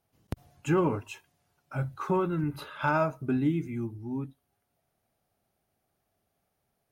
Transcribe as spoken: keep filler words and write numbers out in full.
George, I couldn't have believed you would.